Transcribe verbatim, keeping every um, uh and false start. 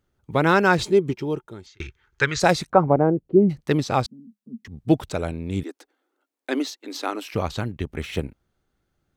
ونان آسہِ نہٕ بِچور کٲنٛسے تٔمِس آسہِ کانٛہہ ونان کینٛہہ تٔمِس آسان بُکھ ژلان نیٖرِتھ أمِس انسانس چھُ آسان ڈپریشن